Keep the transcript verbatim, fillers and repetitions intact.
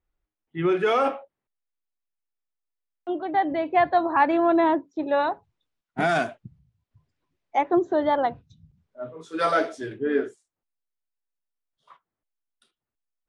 কি বলছো? অঙ্কটা দেখে এত ভারী মনে হচ্ছিল, হ্যাঁ এখন সোজা লাগছে। এখন সোজা লাগছে, বেশ।